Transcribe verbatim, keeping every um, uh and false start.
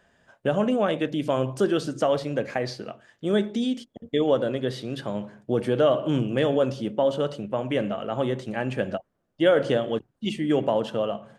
然后另外一个地方，这就是糟心的开始了。因为第一天给我的那个行程，我觉得嗯没有问题，包车挺方便的，然后也挺安全的。第二天我继续又包车了，